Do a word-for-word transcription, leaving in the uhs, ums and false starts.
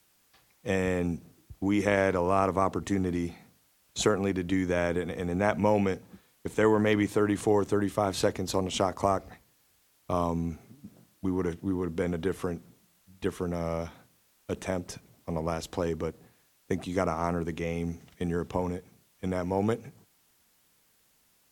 And we had a lot of opportunity, certainly, to do that. And, and in that moment, if there were maybe thirty-four, thirty-five seconds on the shot clock, um, we would have we would have been a different different uh, attempt on the last play. But I think you got to honor the game and your opponent in that moment.